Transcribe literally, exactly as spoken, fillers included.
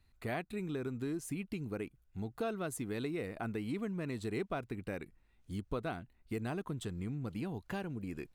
கேட்டரிங்ல இருந்து சீட்டிங் வரை முக்கால்வாசி வேலைய அந்த ஈவென்ட் மேனேஜரே பார்த்துக்கிட்டாரு, இப்ப தான் என்னால கொஞ்சம் நிம்மதியா உக்கார முடியுது.